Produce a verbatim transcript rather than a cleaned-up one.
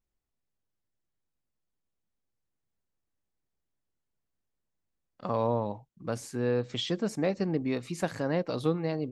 اه بس في الشتاء سمعت ان بيبقى في سخانات اظن يعني